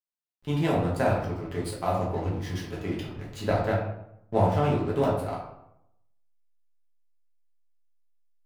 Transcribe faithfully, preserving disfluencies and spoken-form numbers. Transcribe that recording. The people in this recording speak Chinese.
今天我们再来说说这次AlphaGo和李世石的这一场人机大战。网上有个段子啊，